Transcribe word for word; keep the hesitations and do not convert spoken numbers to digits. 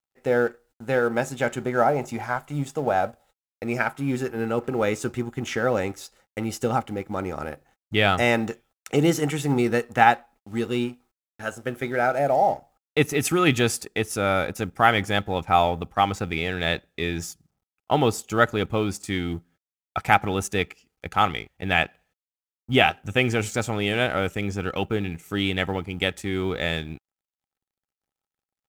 their their message out to a bigger audience, you have to use the web, and you have to use it in an open way so people can share links, and you still have to make money on it. Yeah. And it is interesting to me that that really hasn't been figured out at all. It's it's really just it's a it's a prime example of how the promise of the internet is almost directly opposed to a capitalistic economy, in that, yeah, the things that are successful on the internet are the things that are open and free and everyone can get to, and